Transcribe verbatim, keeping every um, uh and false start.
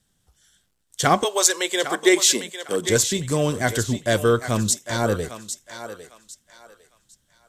Ciampa wasn't making a Ciampa prediction. Making a He'll prediction. just be going after whoever comes out of it.